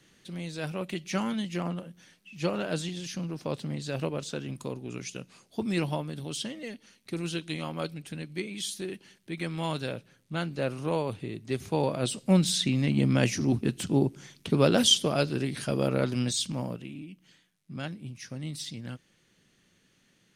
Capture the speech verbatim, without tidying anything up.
فاطمه زهرا که جان جان جان عزیزشون رو فاطمه زهرا بر سر این کار گذاشتن. خب میر حامد حسینه که روز قیامت میتونه بایسته بگه مادر من در راه دفاع از اون سینه مجروح تو که ولست و ادری خبر المسماری، من این چنین سینه